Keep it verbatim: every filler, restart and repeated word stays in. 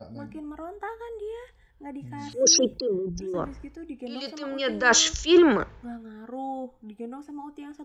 makin meronta kan dia, nggak dikasih. Terus habis gitu digendong sama Uti. Дашь фильм? Nggak ngaruh, digendong sama Uti yang